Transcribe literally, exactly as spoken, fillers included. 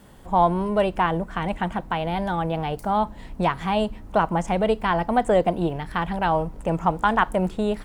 พร้อมบริการลูกค้าในครั้งถัดไปแน่นอนยังไงก็อยากให้กลับมาใช้บริการแล้วก็มาเจอกันอีกนะคะทั้งเราเตรียมพร้อมต้อนรับเต็มที่ค่ะ